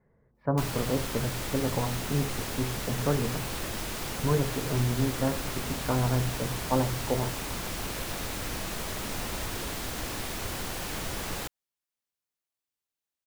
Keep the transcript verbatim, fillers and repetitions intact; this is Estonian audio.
Samas tuleb ettevõtte sellekohast kinnitust siiski kontrollida, sest mõõdetud on nii väärtusi pika aja vältel vales kohas.